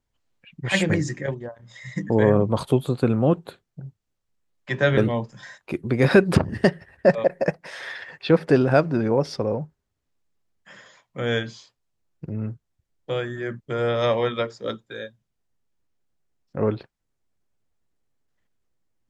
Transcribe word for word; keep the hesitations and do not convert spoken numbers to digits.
حاجة مش من بيزك أوي يعني. فاهم. ومخطوطة الموت. كتاب بل... الموتى. ك- بجد. اه. شفت الهبد بيوصل اهو. ماشي. مم. طيب آه، أقول لك سؤال تاني. قول لي.